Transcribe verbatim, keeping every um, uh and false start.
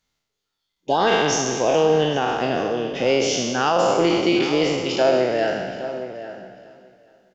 Damit müssen die Forderungen nach einer europäischen Nahostpolitik wesentlich deutlicher werden.